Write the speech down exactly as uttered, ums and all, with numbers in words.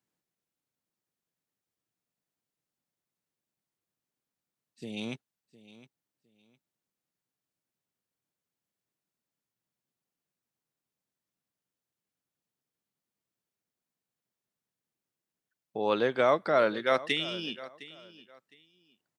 Sim, sim, sim. Pô, legal, cara, legal. Tem